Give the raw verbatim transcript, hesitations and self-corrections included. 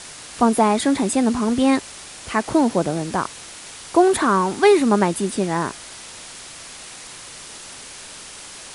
放在生产线的旁边。他困惑地问道：“工厂为什么买机器人？”